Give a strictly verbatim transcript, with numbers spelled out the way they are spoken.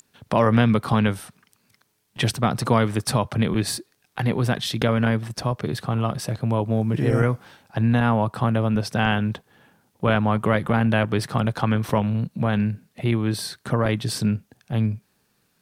but I remember kind of just about to go over the top, and it was and it was actually going over the top. It was kind of like Second World War material, yeah. And now I kind of understand where my great granddad was kind of coming from when he was courageous and and